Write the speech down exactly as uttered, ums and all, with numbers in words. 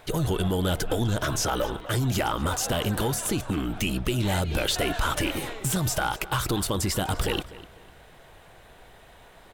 Euro im Monat ohne Anzahlung. Ein Jahr Mazda in Großzieten. Die Bela Birthday Party. Samstag, achtundzwanzigster April.